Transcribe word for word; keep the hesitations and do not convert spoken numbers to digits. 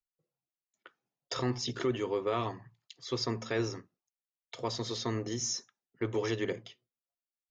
trente-six clos du Revard, soixante-treize, trois cent soixante-dix Le Bourget-du-Lac